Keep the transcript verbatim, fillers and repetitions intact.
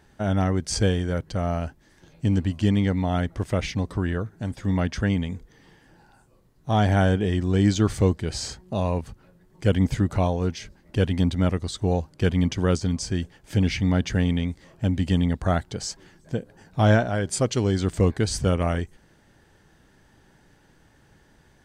And I would say that uh, in the beginning of my professional career and through my training, I had a laser focus of getting through college, getting into medical school, getting into residency, finishing my training, and beginning a practice. I, I had such a laser focus that I